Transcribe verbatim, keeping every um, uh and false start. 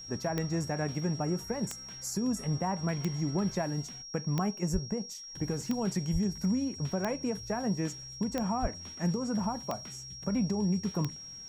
The challenges that are given by your friends. Suze and Dad might give you one challenge, but Mike is a bitch because he wants to give you three variety of challenges which are hard, and those are the hard parts. But you don't need to compare